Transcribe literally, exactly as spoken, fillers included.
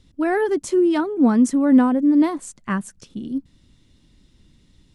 "Where are the two young ones who are not in the nest?" asked he.